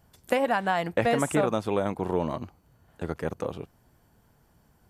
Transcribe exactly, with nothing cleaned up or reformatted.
Tehdään näin. Ehkä Pesso. Mä kirjoitan sulle jonkun runon, joka kertoo sun